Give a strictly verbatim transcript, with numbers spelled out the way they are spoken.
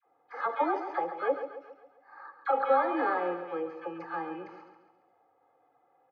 Couple cyclists, a blind eye voice sometimes.